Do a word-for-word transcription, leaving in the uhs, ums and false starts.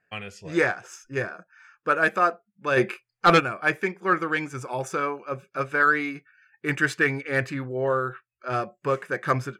honestly. Yes, yeah. But I thought, like, I don't know. I think Lord of the Rings is also a, a very interesting anti-war uh, book that comes at,